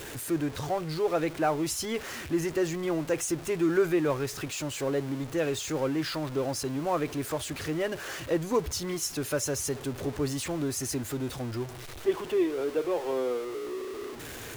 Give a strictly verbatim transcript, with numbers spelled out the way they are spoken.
feu de trente jours avec la Russie. Les États-Unis ont accepté de lever leurs restrictions sur l'aide militaire et sur l'échange de renseignements avec les forces ukrainiennes. Êtes-vous optimiste face à cette proposition de cesser le feu de trente jours ? Écoutez, euh, d'abord... Euh...